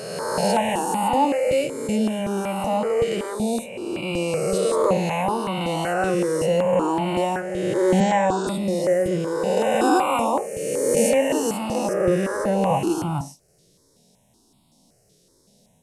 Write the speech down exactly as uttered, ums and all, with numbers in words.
Normalmente en el mercado tenemos eh, como donde nada de Colombia, una otra unidad de no, siempre buscamos más.